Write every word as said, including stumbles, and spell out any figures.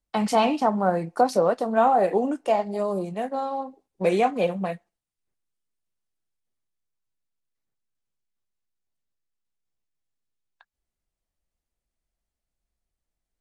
Ăn sáng xong rồi có sữa trong đó rồi uống nước cam vô thì nó có bị giống vậy hông bạn?